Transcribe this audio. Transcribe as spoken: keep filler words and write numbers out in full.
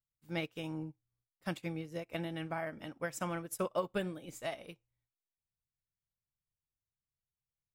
making country music in an environment where someone would so openly say,